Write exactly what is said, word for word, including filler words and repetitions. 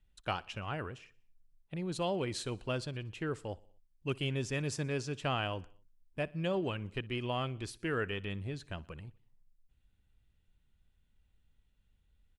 Scotch and Irish, and he was always so pleasant and cheerful, looking as innocent as a child, that no one could be long dispirited in his company.